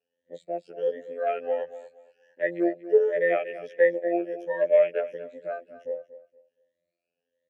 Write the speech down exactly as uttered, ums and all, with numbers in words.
responsibility for your own life, and you'll burn out if you spend all your time on nothing you can't control.